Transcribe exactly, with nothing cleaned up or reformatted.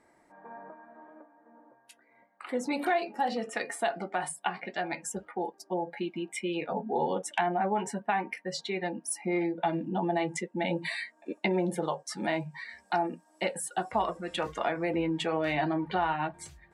It gives me great pleasure to accept the Best Academic Support or P D T award, and I want to thank the students who um, nominated me. It means a lot to me. Um, it's a part of the job that I really enjoy, and I'm glad